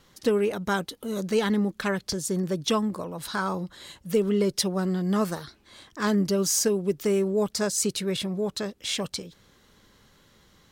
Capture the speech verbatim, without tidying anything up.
story about uh, the animal characters in the jungle, of how they relate to one another, and also with the water situation, water shortage.